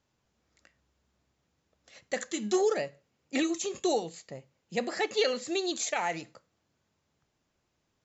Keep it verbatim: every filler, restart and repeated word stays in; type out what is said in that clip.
Так ты дура или очень толстая? Я бы хотела сменить шарик.